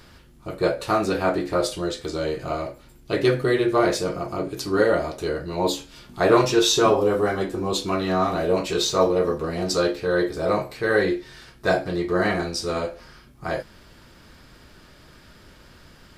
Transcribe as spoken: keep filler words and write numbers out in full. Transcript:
I've got tons of happy customers because I uh, I give great advice. I, I, it's rare out there. I mean, most I don't just sell whatever I make the most money on. I don't just sell whatever brands I carry because I don't carry that many brands. Uh, I